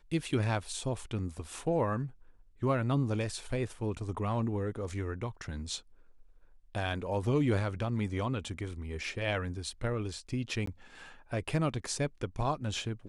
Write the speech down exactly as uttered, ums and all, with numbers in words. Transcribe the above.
If you have softened the form, you are nonetheless faithful to the groundwork of your doctrines. And although you have done me the honor to give me a share in this perilous teaching, I cannot accept the partnership